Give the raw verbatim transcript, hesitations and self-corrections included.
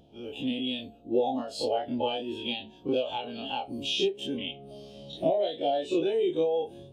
the Canadian Walmart so I can buy these again without having them have them shipped to me. Alright guys, so there you go.